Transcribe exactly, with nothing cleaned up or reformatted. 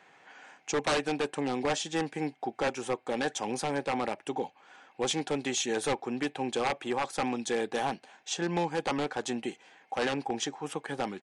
조 바이든 대통령과 시진핑 국가주석 간의 정상회담을 앞두고 워싱턴 디씨에서 군비 통제와 비확산 문제에 대한 실무 회담을 가진 뒤 관련 공식 후속 회담을